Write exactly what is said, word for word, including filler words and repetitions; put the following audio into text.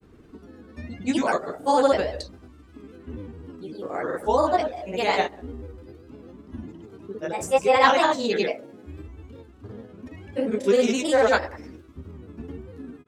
You are full of it. You are full of it. Again. Let's get out of here. Completely drunk.